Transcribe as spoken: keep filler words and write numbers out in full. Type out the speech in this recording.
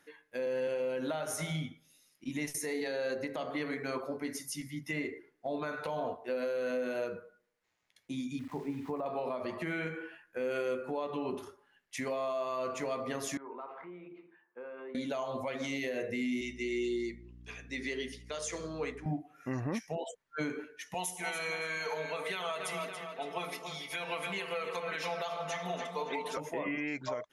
Euh, L'Asie, il essaye euh, d'établir une compétitivité. En même temps, euh, il, il, il collabore avec eux. Euh, quoi d'autre? Tu as, tu as bien sûr l'Afrique. Euh, il a envoyé des, des, des vérifications et tout. Mm-hmm. Je pense que, je pense que on revient à dire, on rev, il veut revenir comme le gendarme du monde, comme autrefois. Exact.